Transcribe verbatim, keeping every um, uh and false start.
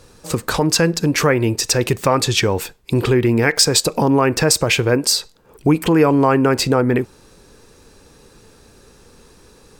of content and training to take advantage of, including access to online Test Bash events, weekly online ninety-nine minute